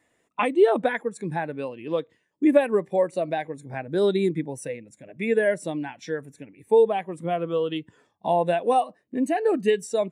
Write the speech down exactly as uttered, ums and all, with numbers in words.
idea of backwards compatibility. Look, we've had reports on backwards compatibility and people saying it's going to be there. So I'm not sure if it's going to be full backwards compatibility, all that. Well, Nintendo did something